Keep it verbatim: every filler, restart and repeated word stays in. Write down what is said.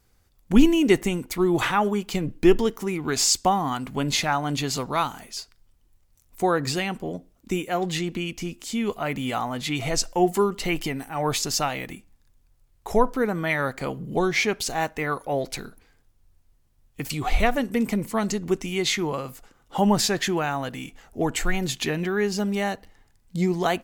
We need to think through how we can biblically respond when challenges arise. For example, the L G B T Q ideology has overtaken our society. Corporate America worships at their altar. If you haven't been confronted with the issue of homosexuality or transgenderism yet, you like